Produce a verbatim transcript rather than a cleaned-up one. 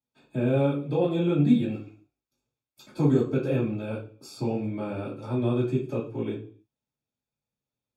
Daniel Lundin tog upp ett ämne som han hade tittat på lite